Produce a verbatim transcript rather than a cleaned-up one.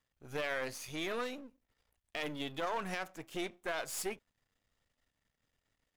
there is healing, and you don't have to keep that secret.